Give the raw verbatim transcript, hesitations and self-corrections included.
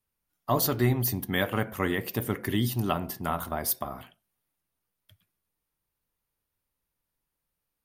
Außerdem sind mehrere Projekte für Griechenland nachweisbar.